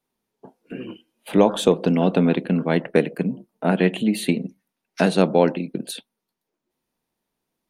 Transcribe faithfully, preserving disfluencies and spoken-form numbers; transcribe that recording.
Flocks of the North American white pelican are readily seen, as are bald eagles.